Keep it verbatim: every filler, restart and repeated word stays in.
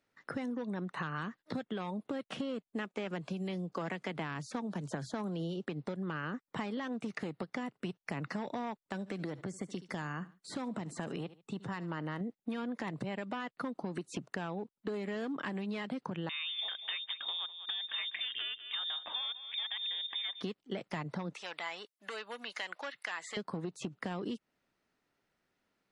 แขวงหลวงน้ำถาทดลองเปิดเขตนับแต่วันที่หนึ่งกรกฎาคมสองพันยี่สิบสองนี้เป็นต้นมาภายหลังที่เคยประกาศปิดการเข้าออกตั้งแต่เดือนพฤศจิกายนสองพันยี่สิบเอ็ดที่ผ่านมานั้นย้อนการแพร่ระบาดของโควิด สิบเก้า โดยเริ่มอนุญาตให้คนละกิจและการท่องเที่ยวได้โดยบ่มีการกวดกาเชื้อโควิด สิบเก้า อีก